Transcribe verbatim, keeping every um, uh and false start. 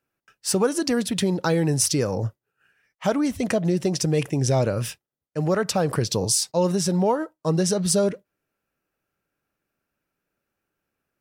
So what is the difference between iron and steel? How do we think up new things to make things out of? And what are time crystals? All of this and more on this episode